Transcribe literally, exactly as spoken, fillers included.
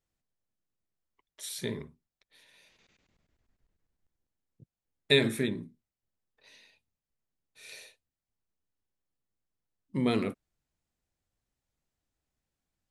Sí, en fin. Bueno,